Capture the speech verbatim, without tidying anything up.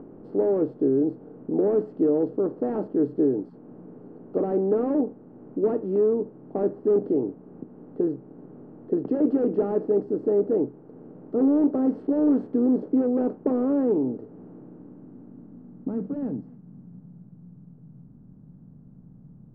slower students, more skills for faster students. But I know what you are thinking, because because J J Jive thinks the same thing. I want my slower students feel left behind. My friends,